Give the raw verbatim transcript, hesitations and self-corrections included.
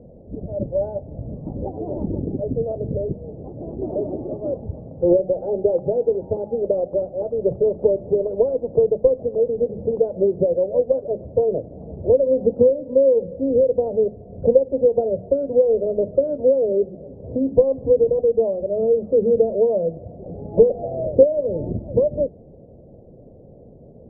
Just had a blast. Icing on the cake. Thank you so much. And uh, Jagger was talking about uh, Abby, the surfboard sailor. Why, for the folks that maybe didn't see that move, Jagger, what, what, explain it. Well, it was a great move. She hit about her, connected to about her third wave, and on the third wave, she bumped with another dog, and I'm not even sure who that was. But Stanley, bump with